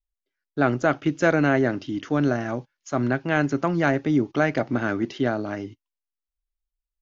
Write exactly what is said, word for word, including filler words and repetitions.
หลังจากพิจารณาอย่างถี่ถ้วนแล้ว สำนักงานจะต้องย้ายไปอยู่ใกล้กับมหาวิทยาลัย